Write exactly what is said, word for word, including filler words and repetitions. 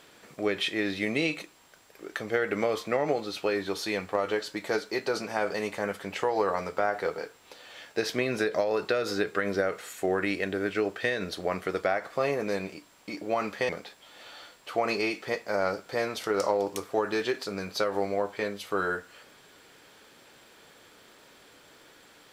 which is unique compared to most normal displays you'll see in projects because it doesn't have any kind of controller on the back of it. This means that all it does is it brings out forty individual pins, one for the back plane and then one pin. twenty-eight pin, uh, pins for the, all of the four digits and then several more pins for